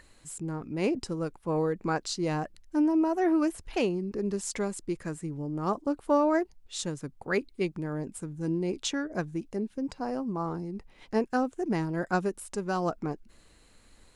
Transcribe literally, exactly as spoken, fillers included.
is not made to look forward much yet, and the mother who is pained and distressed because he will not look forward shows a great ignorance of the nature of the infantile mind and of the manner of its development.